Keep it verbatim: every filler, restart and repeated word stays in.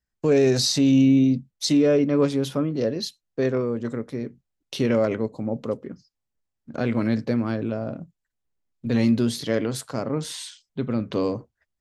Pues sí, sí hay negocios familiares, pero yo creo que quiero algo como propio, algo en el tema de la, de la industria de los carros, de pronto.